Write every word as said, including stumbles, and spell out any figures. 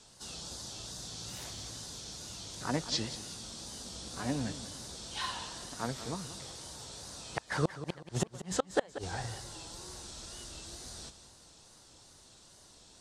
안 했지. 안 했네. 야, 안 했구나. 야, 그거 무조건 했었어야지.